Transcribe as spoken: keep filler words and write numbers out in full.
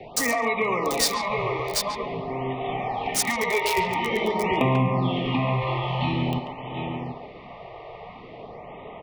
See how we doing this? It's gonna get you.